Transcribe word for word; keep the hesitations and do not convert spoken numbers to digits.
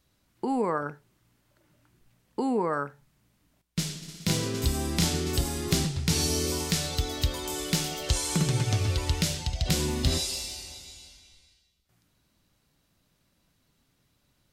oer, oer.